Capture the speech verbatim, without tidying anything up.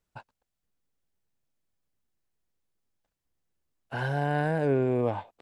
อ่าเออว่ะ